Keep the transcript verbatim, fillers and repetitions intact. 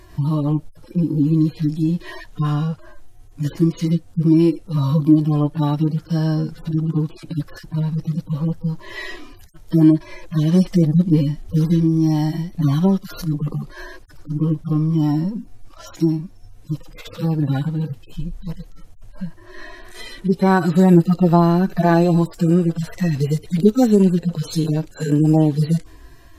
jiných lidí a myslím si, že mi hodně dalo právě do té budoucí praxe, právě do tohoto. Ten právě v té době, kdy mě dával tu svobodu, to byl pro mě vlastně něco jak velký. Vítá Zoja Netatová, která je hostem Vítavské vizitky. Děkuji, že můžete posílat na mé vizitky.